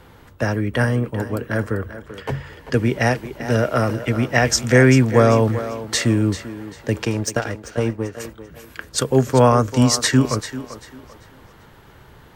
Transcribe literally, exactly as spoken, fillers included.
battery dying or whatever, the react the um it reacts very well to the games that I play with. So overall, these two are